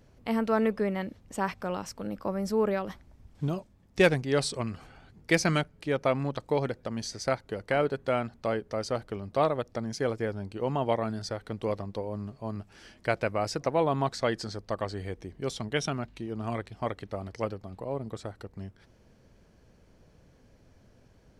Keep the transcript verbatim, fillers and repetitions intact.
Eihän tuo nykyinen sähkölasku niin kovin suuri ole. No tietenkin, jos on kesämökkiä tai muuta kohdetta, missä sähköä käytetään tai, tai sähkön tarvetta, niin siellä tietenkin omavarainen sähkön tuotanto on, on kätevää. Se tavallaan maksaa itsensä takaisin heti. Jos on kesämökki, jonne harkitaan, että laitetaanko aurinkosähköt, niin